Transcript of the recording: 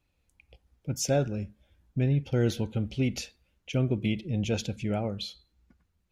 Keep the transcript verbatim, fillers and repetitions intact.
But sadly, many players will complete Jungle Beat in just a few hours.